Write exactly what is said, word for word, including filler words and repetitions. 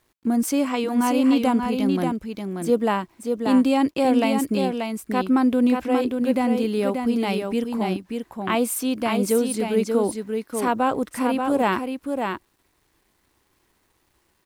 मोनसे हायुङारि निदान फैदोंमोन, जेब्ला इन्डियान एयारलाइन्सनि काठमान्डूनिफ्राय गोदान दिल्लीयाव फैनाय बिरखं आइ सि दाइनजौ जिब्रैखौ साबा उदखारिफोरा